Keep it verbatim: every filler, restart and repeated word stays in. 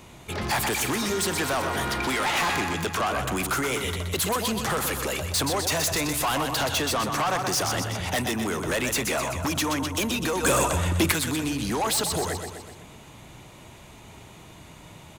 After three years of development, we are happy with the product we've created. It's working perfectly. Some more testing, final touches on product design, and then we're ready to go. We joined Indiegogo because we need your support.